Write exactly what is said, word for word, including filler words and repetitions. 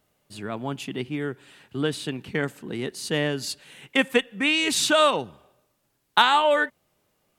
I want you to hear, listen carefully. It says, if it be so, our